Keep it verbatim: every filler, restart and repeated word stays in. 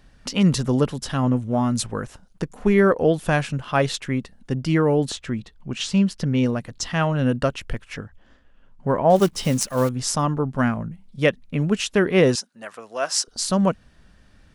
Into the little town of Wandsworth, the queer, old-fashioned high street, the dear old street, which seems to me like a town in a Dutch picture, where all the tints are of a somber brown, yet in which there is, nevertheless, so much